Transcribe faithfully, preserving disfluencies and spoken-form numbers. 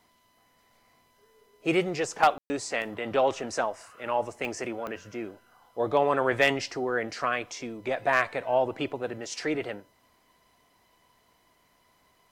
He didn't just cut loose and indulge himself in all the things that he wanted to do, or go on a revenge tour and try to get back at all the people that had mistreated him.